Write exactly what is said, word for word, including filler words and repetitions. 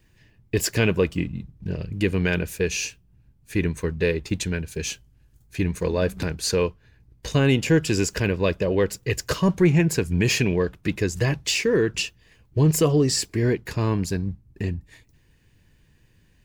it's kind of like you uh, give a man a fish, feed him for a day, teach a man to fish, feed him for a lifetime. So planting churches is kind of like that, where it's it's comprehensive mission work, because that church, once the Holy Spirit comes and and